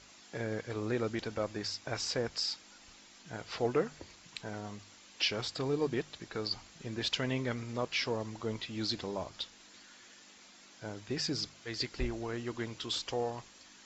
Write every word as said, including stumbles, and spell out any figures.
uh, a little bit about this assets uh, folder, um, just a little bit, because in this training I'm not sure I'm going to use it a lot. Uh, this is basically where you're going to store